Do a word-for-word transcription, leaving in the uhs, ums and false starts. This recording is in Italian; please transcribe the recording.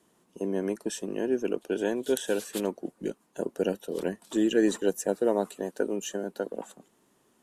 Il mio amico Signori, ve lo presento, è Serafino Gubbio, è operatore, gira disgraziato la macchinetta ad un cinematografo.